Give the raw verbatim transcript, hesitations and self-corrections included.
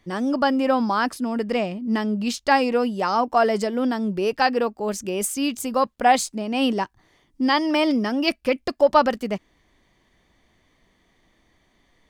ನಂಗ್ ಬಂದಿರೋ ಮಾರ್ಕ್ಸ್ ನೋಡುದ್ರೆ ನಂಗಿಷ್ಟ ಇರೋ ಯಾವ್ ಕಾಲೇಜಲ್ಲೂ ನಂಗ್ ಬೇಕಾಗಿರೋ ಕೋರ್ಸ್‌ಗೆ ಸೀಟ್ ಸಿಗೋ ಪ್ರಶ್ನೆನೇ ಇಲ್ಲ. ನನ್ ಮೇಲ್ ನಂಗೇ ಕೆಟ್ಟ್ ಕೋಪ ಬರ್ತಿದೆ.